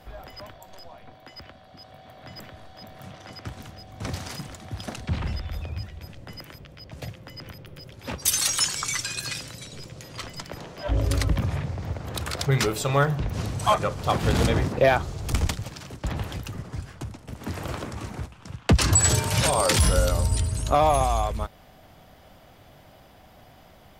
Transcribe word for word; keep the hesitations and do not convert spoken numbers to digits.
Can we move somewhere? Oh. Like up top prison, maybe? Yeah. Oh, my.